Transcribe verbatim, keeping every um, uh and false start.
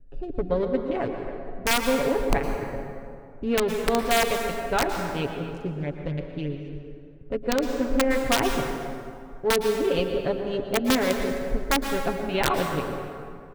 capable of a joke, verbal or practical. The old bulldog at the garden gate would sooner have been accused. The ghost of Heraclitus, or the wig of the emeritus professor of theology.